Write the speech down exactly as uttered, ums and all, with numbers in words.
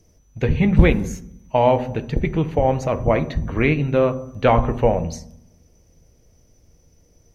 The hindwings of the typical forms are white, grey in the darker forms.